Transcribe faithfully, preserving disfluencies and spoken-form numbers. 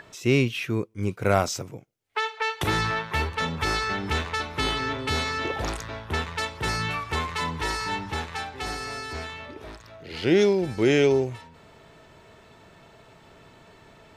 Алексеевичу Некрасову. Жил-был